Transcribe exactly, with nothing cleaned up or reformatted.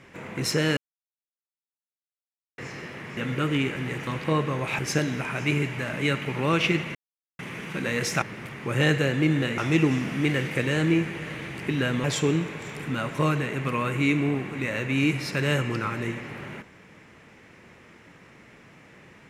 He says, ينبغي أن يتطاب وحسلح به الداعية الراشد فلا يستعمل، وهذا مما يعمل من الكلام إلا ما حسن ما قال إبراهيم لأبيه سلام عليك.